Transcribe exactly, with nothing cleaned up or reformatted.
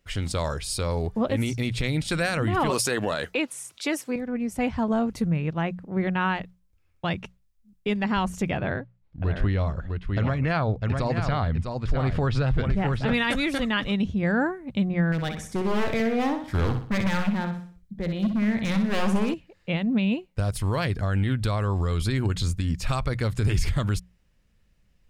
options are. So well, any any change to that, or no, you feel the same way? It's just weird when you say hello to me, like we're not like in the house together. Which we are. Which we and are. right now, and it's right all now, the time. It's all the time. twenty-four seven. Yes. I mean, I'm usually not in here in your like studio area. True. Right now we have Benny here and Rosie and me. That's right. Our new daughter, Rosie, which is the topic of today's conversation.